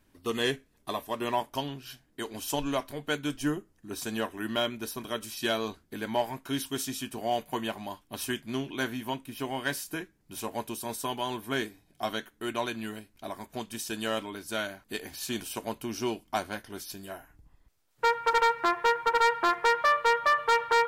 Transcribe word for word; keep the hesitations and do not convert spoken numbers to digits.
Donnez à la voix d'un archange et au son de la trompette de Dieu, le Seigneur lui-même descendra du ciel et les morts en Christ ressusciteront premièrement. Ensuite, nous, les vivants qui seront restés, nous serons tous ensemble enlevés avec eux dans les nuées, à la rencontre du Seigneur dans les airs, et ainsi nous serons toujours avec le Seigneur.